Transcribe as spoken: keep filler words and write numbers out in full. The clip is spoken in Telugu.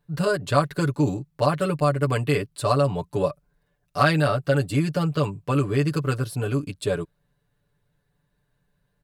ధ జాట్కర్కు పాటలు పాడటమంటే చాలా మక్కువ, ఆయన తన జీవితాంతం పలు వేదిక ప్రదర్శనలు ఇచ్చారు.